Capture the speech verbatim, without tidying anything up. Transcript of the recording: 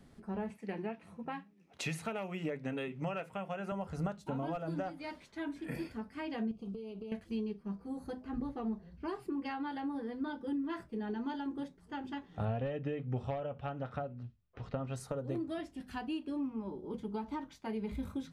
کارا استراندارت خوبه؟ چیز خلاوی یک دنه ما رفقای خانه زما خدمت شدم اولم ده زیاد کشتم شدی تا کی را میتی به به کلینیک و کو خودم بفهمم راست میگم عملم ما اون وقتی نه مالم گوشت پختم شه آره دیگه بخار پنج دقیقه پختم شه سخره دیگه اون گوشت قدید اون اوچو گاتر کشتادی بخی خوش